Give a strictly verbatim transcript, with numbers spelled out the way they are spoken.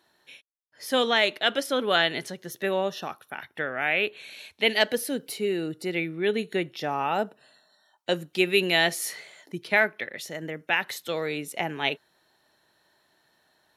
So, like, episode one, it's like this big old shock factor, right? Then episode two did a really good job of giving us the characters and their backstories and, like,